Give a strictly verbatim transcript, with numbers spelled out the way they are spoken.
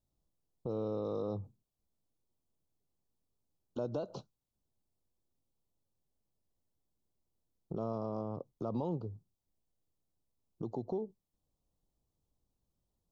Euh, la date, la, la mangue, le coco,